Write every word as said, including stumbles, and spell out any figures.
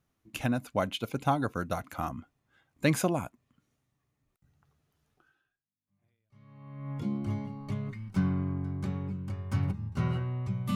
kenneth wedge the photographer dot com. Thanks a lot.